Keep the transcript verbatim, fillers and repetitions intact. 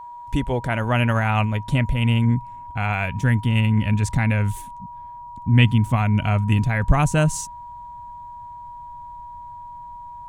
people kind of running around like campaigning, uh, drinking, and just kind of making fun of the entire process.